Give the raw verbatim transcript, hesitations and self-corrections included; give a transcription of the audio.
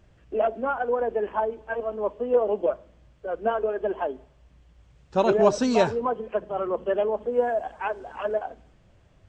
لأبناء الولد الحي أيضا وصية ربع لأبناء الولد الحي. ترك وصية؟ ما أجيب أكثر الوصية، الوصية على